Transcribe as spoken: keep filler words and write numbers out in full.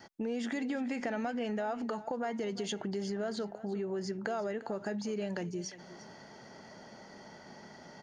mu ijwi ryumvikanamo agahinda bavuga ko bagerageje kugeza ibibazo ku buyobozi bwabo ariko bakabyirengagiza